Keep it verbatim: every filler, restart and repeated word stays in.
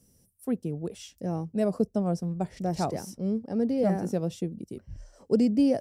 freaking wish. Ja. När jag var sjutton var det som värst, värst kaos. Ja. Mm. Ja, men det är... Fram tills jag var tjugo typ. Och det är det,